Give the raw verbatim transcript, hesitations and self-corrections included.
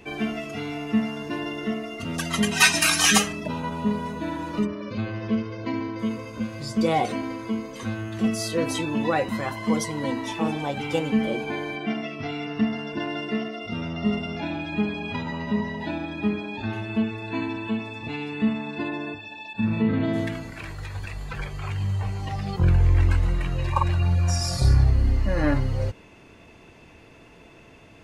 He's dead. That serves you right for not poisoning me and killing my guinea pig.